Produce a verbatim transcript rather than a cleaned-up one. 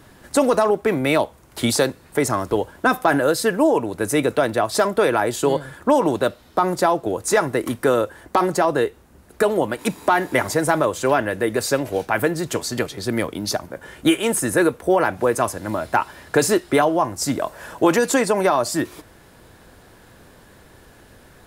中国大陆并没有提升非常的多，那反而是诺鲁的这个断交，相对来说，诺鲁的邦交国这样的一个邦交的。 跟我们一般两千三百五十万人的一个生活，百分之九十九其实是没有影响的，也因此这个波澜不会造成那么大。可是不要忘记哦，我觉得最重要的是，